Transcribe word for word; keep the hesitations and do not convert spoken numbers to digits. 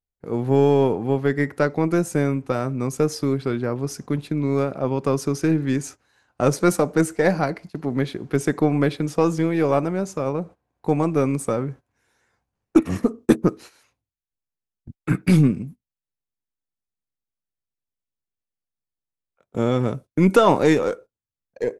Eu vou, vou ver o que que tá acontecendo, tá? Não se assusta, já você continua a voltar ao seu serviço. Aí os pessoal pensam que é hack, tipo, mexe, o P C como mexendo sozinho e eu lá na minha sala, comandando, sabe? Aham. Então, eu,